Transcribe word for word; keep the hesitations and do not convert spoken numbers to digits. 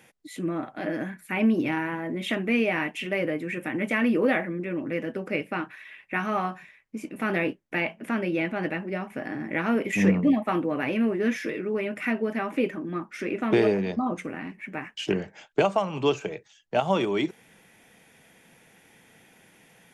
什么呃海米啊、那扇贝啊之类的，就是反正家里有点儿什么这种类的都可以放，然后放点儿白放点盐，放点白胡椒粉，然后水不嗯，能放多吧，因为我觉得水如果因为开锅它要沸腾嘛，水一放多了它会对对对，冒出来，是吧？是，不要放那么多水。然后有一个